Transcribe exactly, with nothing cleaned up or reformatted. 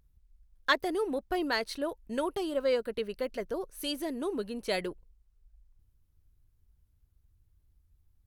అతను ముప్పై మ్యాచ్ల్లో నూట ఇరవై ఒకటి వికెట్లతో సీజన్ను ముగించాడు.